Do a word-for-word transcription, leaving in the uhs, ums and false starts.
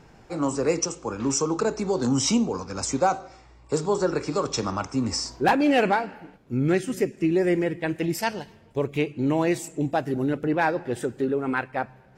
en los derechos por el uso lucrativo de un símbolo de la ciudad. Es voz del regidor Chema Martínez. La Minerva no es susceptible de mercantilizarla, porque no es un patrimonio privado que es susceptible de una marca